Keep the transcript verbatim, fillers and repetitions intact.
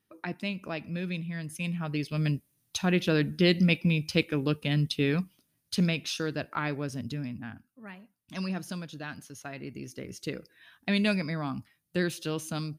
I think, like, moving here and seeing how these women taught each other did make me take a look into to make sure that I wasn't doing that. Right. And we have so much of that in society these days too. I mean, don't get me wrong. There's still some